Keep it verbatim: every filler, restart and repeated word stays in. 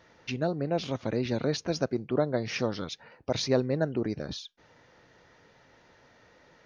Originalment es refereix a restes de pintura enganxoses, parcialment endurides.